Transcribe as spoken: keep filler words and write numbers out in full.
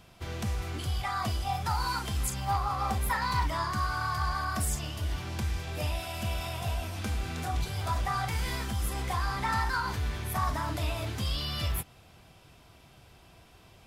未来への道を探して時渡る自らの定めに